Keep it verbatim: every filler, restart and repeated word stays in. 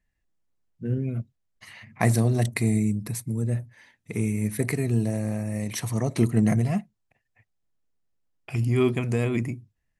مم. عايز اقول لك إيه، انت اسمه ايه ده؟ إيه، فاكر ال- الشفرات اللي كنا بنعملها؟ ايوه، جامده قوي دي.